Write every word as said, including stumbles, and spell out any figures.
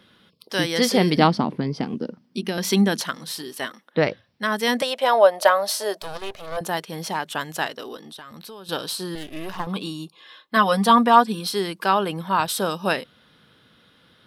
对，也是之前比较少分享的一个新的尝试这样。对，那今天第一篇文章是独立评论在天下转载的文章，作者是于红怡，那文章标题是高龄化社会